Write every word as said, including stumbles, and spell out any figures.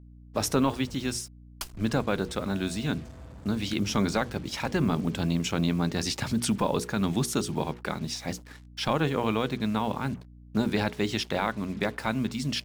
Was dann noch wichtig ist, Mitarbeiter zu analysieren. Ne, wie ich eben schon gesagt habe, ich hatte in meinem Unternehmen schon jemanden, der sich damit super auskann und wusste das überhaupt gar nicht. Das heißt, schaut euch eure Leute genau an. Ne, wer hat welche Stärken und wer kann mit diesen